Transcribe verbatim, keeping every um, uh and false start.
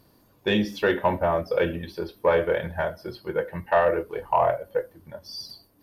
These three compounds are used as flavor enhancers with a comparatively high effectiveness.